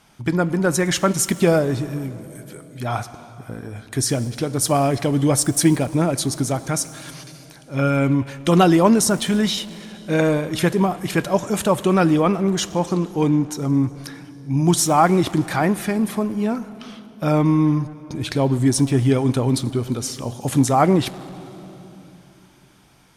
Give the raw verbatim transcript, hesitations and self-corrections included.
Bin da, bin da sehr gespannt. Es gibt ja, äh, ja, äh, Christian, ich glaube, das war, ich glaube, du hast gezwinkert, ne, als du es gesagt hast. Ähm, Donna Leon ist natürlich, äh, ich werde immer, ich werde auch öfter auf Donna Leon angesprochen und ähm, muss sagen, ich bin kein Fan von ihr. Ähm, ich glaube, wir sind ja hier unter uns und dürfen das auch offen sagen. Ich